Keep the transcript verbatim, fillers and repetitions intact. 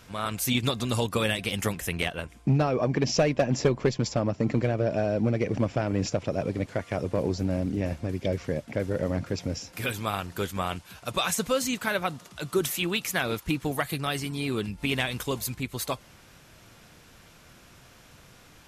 Man, so you've not done the whole going out getting drunk thing yet, then? No, I'm going to save that until Christmas time. I think I'm going to have a, uh, when I get with my family and stuff like that, we're going to crack out the bottles and, um, yeah, maybe go for it. Go for it around Christmas. Good man, good man. Uh, but I suppose you've kind of had a good few weeks now of people recognising you and being out in clubs and people stop